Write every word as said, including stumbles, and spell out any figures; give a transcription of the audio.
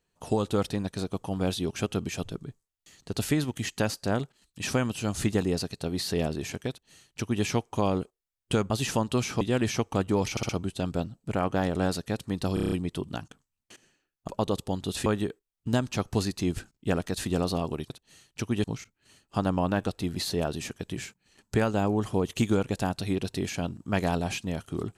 hol történnek ezek a konverziók, stb. stb. Tehát a Facebook is tesztel, és folyamatosan figyeli ezeket a visszajelzéseket, csak ugye sokkal több, az is fontos, hogy figyel, és sokkal gyorsabb ütemben reagálja le ezeket, mint ahogy mi tudnánk. Adatpontot figyel, hogy nem csak pozitív jeleket figyel az algoritmus, csak ugye most, hanem a negatív visszajelzéseket is. Például, hogy kigörget át a hirdetésen megállás nélkül,